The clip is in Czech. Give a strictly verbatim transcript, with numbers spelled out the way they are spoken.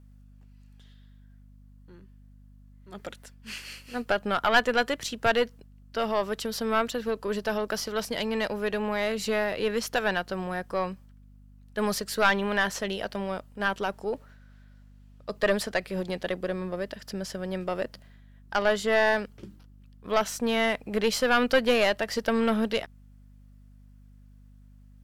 Na prd. Na prd, no. Ale tyhle ty případy toho, o čem jsem vám před chvilkou, že ta holka si vlastně ani neuvědomuje, že je vystavena tomu jako tomu sexuálnímu násilí a tomu nátlaku, o kterém se taky hodně tady budeme bavit a chceme se o něm bavit, ale že vlastně, když se vám to děje, tak si to mnohdy